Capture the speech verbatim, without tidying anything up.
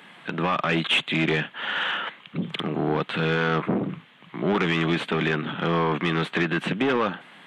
два ай четыре. Вот. Уровень выставлен в минус три децибела.